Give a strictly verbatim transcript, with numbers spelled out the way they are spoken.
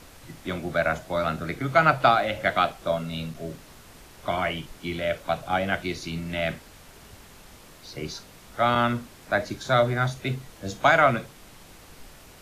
Sitten jonkun verran spoilan tuli. Kyllä kannattaa ehkä katsoa niin kuin kaikki leffat, ainakin sinne seiskaan tai Jigsawhin asti. Ja Spiral nyt